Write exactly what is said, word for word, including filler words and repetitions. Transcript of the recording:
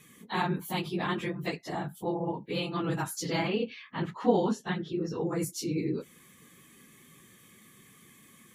Um, thank you, Andrew and Victor, for being on with us today. And of course, thank you as always to